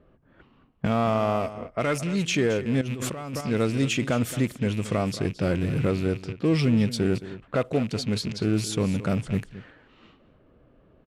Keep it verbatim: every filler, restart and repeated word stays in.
А, различия между Францией, различий конфликт между Францией и Италией, разве это тоже не цивилизационный, в каком-то смысле цивилизационный конфликт?